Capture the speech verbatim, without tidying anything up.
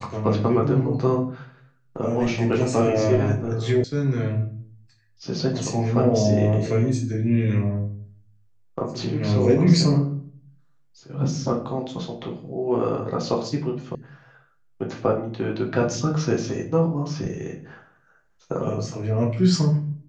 Je passe pas mal de mon temps à voir avec des changer gens places parisiennes. à euh, Diocène. euh, C'est ça que tu vois en famille, Enseignement en c'est famille, c'est devenu un, un c'est petit devenu luxe, un vrai vraiment. luxe, C'est hein. un- c'est vrai, cinquante, soixante euros euh, la sortie pour une, fa- pour une famille de, de quatre cinq, c'est c'est énorme, hein. C'est, ça- Bah, ça revient à plus, hein.